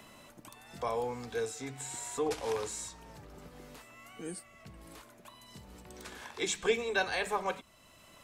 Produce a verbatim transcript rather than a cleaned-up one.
bauen. Der sieht so aus. Ich bringe ihn dann einfach mal die